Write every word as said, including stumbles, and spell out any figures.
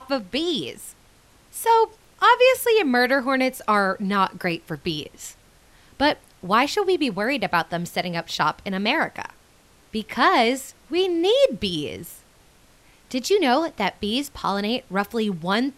of bees. So obviously murder hornets are not great for bees. But why should we be worried about them setting up shop in America? Because we need bees. Did you know that bees pollinate roughly one